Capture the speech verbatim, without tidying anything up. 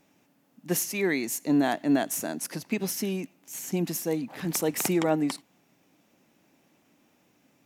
the series in that in that sense, because people see seem to say you kind of like see around these